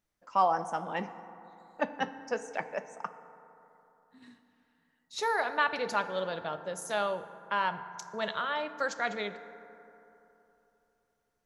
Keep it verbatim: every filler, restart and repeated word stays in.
call on someone to start us off. Sure, I'm happy to talk a little bit about this. So um, when I first graduated